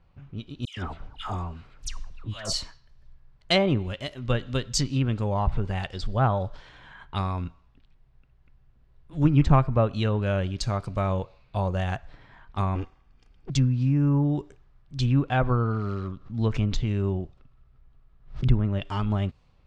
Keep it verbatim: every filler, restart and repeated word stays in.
you know, um, but anyway, but but to even go off of that as well, um, when you talk about yoga, you talk about all that. Um, do you do you ever look into doing like online